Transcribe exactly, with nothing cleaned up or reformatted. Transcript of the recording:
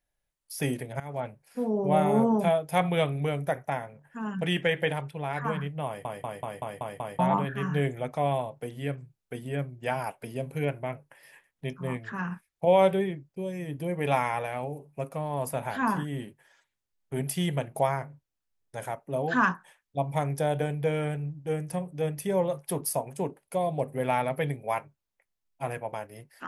สี่ถึงห้าวันโว่าหถ้าถ้าเมืองเมืองต่างๆพอดีค่ะไปไปทำธุระด้วยนิดหค่ะน่อยหน่อยหน่อยหน่อยหน่อยหน่อยหน่อยอ๋อธุระด้วยนิดนึงค่ะแล้วก็ไปเยี่ยมไปเยี่ยมญาติไปเยี่ยมเพื่อนบ้างนิดอ๋อนึงค่ะเพราะว่าด้วยด้วยด้วยเวลาแล้วแล้วก็สถานที่ค่ะพื้นที่มันกว้างนะครับแล้วค่ะลำพังจะเดินเดินเดินท่องเดินเที่ยวจุดสองจุดก็หมดเวลาแล้วไปหนึ่งวันอะไรประมาณนี้